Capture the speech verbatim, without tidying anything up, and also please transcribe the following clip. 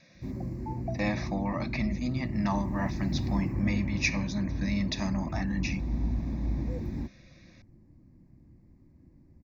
Therefore, a convenient null reference point may be chosen for the internal energy.